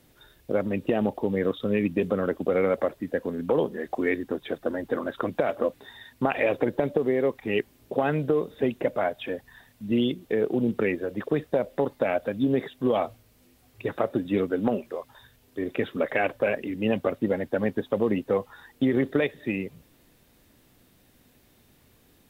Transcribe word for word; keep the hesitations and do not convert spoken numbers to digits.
rammentiamo come i rossoneri debbano recuperare la partita con il Bologna, il cui esito certamente non è scontato, ma è altrettanto vero che quando sei capace di eh, un'impresa di questa portata, di un exploit che ha fatto il giro del mondo, perché sulla carta il Milan partiva nettamente sfavorito, i riflessi